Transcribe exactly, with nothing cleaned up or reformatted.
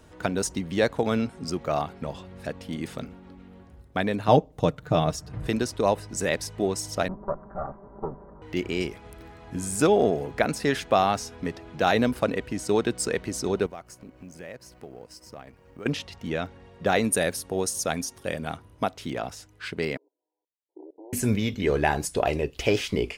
kann das die Wirkungen sogar noch vertiefen. Meinen Hauptpodcast findest du auf selbstbewusstsein podcast punkt de. So, ganz viel Spaß mit deinem von Episode zu Episode wachsenden Selbstbewusstsein wünscht dir dein Selbstbewusstseinstrainer Matthias Schwem. In diesem Video lernst du eine Technik